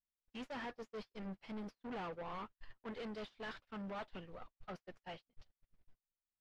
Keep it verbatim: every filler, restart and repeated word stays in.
Dieser hatte sich im Peninsular War und in der Schlacht von Waterloo ausgezeichnet.